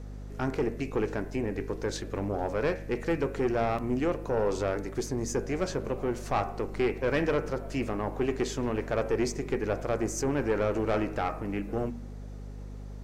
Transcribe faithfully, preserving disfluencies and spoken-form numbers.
anche le piccole cantine di potersi promuovere, e credo che la miglior cosa di questa iniziativa sia proprio il fatto che rendere attrattiva, no, quelle che sono le caratteristiche della tradizione e della ruralità, quindi il buon